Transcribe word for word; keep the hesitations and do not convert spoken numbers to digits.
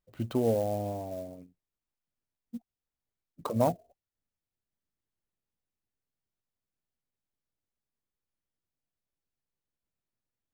Plutôt en... Comment?